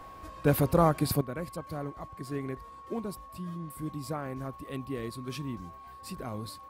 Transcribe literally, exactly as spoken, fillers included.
Der Vertrag ist von der Rechtsabteilung abgesegnet und das Team für Design hat die N D As unterschrieben. Sieht aus,